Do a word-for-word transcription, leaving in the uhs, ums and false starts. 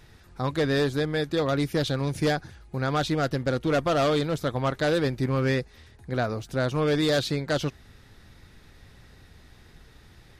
aunque desde Meteo Galicia se anuncia una máxima temperatura para hoy en nuestra comarca de veintinueve grados. Tras nueve días sin casos